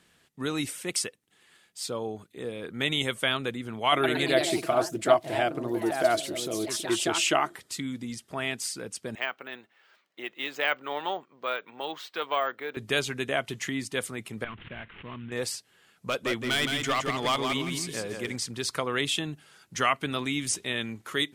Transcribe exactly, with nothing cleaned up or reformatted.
really fix it. So uh, many have found that even watering it actually caused the drop to happen a little bit faster. So it's it's a shock to these plants that's been happening. It is abnormal, but most of our good desert-adapted trees definitely can bounce back from this. But they, but they may, may be dropping, dropping a lot of leaves, leaves uh, getting some discoloration, dropping the leaves and create